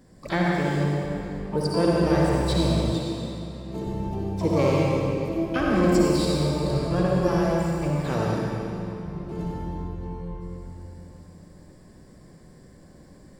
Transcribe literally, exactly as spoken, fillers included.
Our was butterflies of change. Today, our meditation on butterflies and color.